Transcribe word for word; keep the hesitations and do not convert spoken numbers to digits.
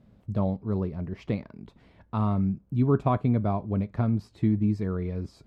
don't really understand. Um, you were talking about when it comes to these areas,